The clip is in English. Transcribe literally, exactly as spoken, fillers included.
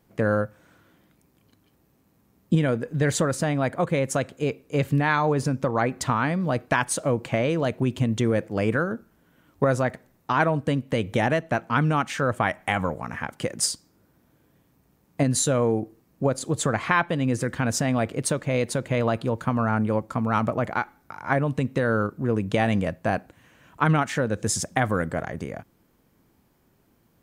they're, you know, they're sort of saying like, okay, it's like if now isn't the right time, like that's okay. Like we can do it later. Whereas like, I don't think they get it that I'm not sure if I ever want to have kids. And so what's, what's sort of happening is they're kind of saying like, it's okay. It's okay. Like you'll come around, you'll come around. But like, I, I don't think they're really getting it that I'm not sure that this is ever a good idea.